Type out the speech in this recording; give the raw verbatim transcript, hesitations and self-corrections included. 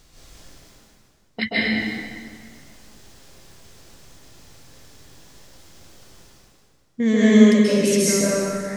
Mm, capisco.